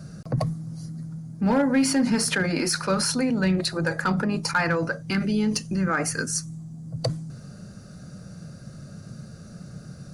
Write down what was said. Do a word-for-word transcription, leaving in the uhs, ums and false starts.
More recent history is closely linked with a company titled Ambient Devices.